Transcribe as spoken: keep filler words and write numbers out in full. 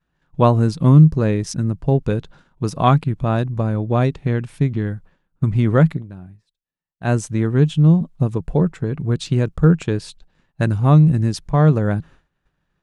while his own place in the pulpit was occupied by a white-haired figure whom he recognized as the original of a portrait which he had purchased and hung in his parlor at